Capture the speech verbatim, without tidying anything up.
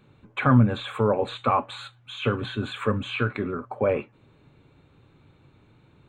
terminus for all stops services from Circular Quay.